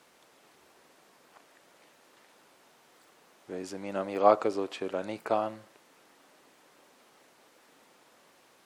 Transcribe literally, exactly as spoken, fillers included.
ואיזה מין אמירה כזאת של אני כאן,